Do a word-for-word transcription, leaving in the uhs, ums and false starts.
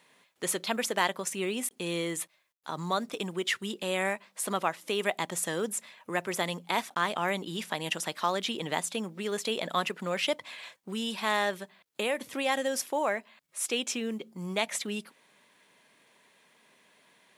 The September Sabbatical series is a month in which we air some of our favorite episodes representing F I R and E, financial psychology, investing, real estate, and entrepreneurship. We have aired three out of those four. Stay tuned next week.